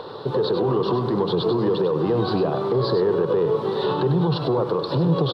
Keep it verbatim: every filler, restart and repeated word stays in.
Que según los últimos estudios de audiencia S R P, tenemos cuatrocientos